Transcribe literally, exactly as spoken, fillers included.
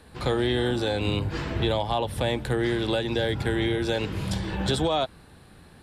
careers and, you know, Hall of Fame careers, legendary careers, and just what